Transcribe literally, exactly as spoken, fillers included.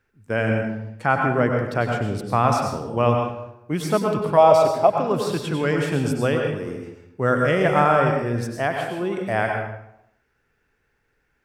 then copyright protection is possible. Well, we've stumbled across a couple of situations lately where A I is actually act